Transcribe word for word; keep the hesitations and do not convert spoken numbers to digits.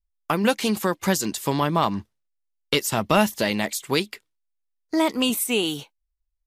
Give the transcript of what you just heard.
I'm looking for a present for my mum. It's her birthday next week. Let me see.